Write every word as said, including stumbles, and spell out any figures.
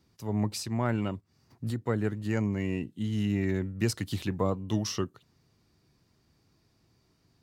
максимально гипоаллергенные и без каких-либо отдушек.